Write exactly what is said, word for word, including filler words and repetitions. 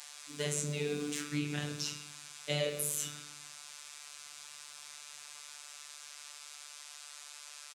this new treatment. It's